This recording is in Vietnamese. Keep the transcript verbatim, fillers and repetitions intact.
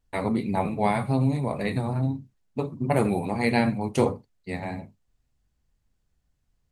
nào có bị nóng quá không ấy, bọn đấy nó lúc bắt đầu ngủ nó hay ra mồ hôi trộn. Dạ.